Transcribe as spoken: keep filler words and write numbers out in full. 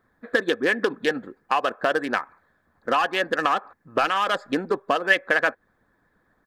தெரிய வேண்டும் என்று அவர் கருதினார். ராஜேந்திரநாத் பனாரஸ் இந்து பல்கலைக்கழக